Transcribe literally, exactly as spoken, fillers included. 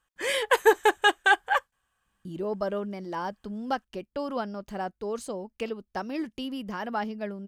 ಇರೋ ಬರೋರ್ನೆಲ್ಲ ತುಂಬಾ ಕೆಟ್ಟೋರು ಅನ್ನೋ ಥರ ತೋರ್ಸೋ ಕೆಲ್ವು ತಮಿಳು ಟಿ.ವಿ. ಧಾರಾವಾಹಿಗಳುಂತೂ